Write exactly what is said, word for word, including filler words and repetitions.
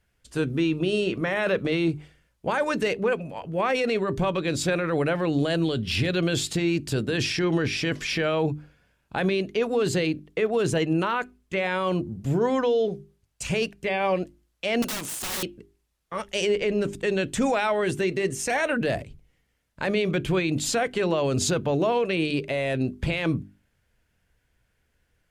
to be me mad at me. Why would they? Why any Republican senator would ever lend legitimacy to this Schumer Schiff show? I mean, it was a it was a knockdown, brutal takedown, end of fight in the in the two hours they did Saturday. I mean, between Sekulow and Cipollone and Pam